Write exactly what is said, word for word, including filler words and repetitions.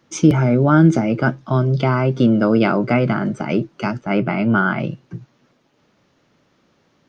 次喺灣仔吉安街見到有雞蛋仔格仔餅賣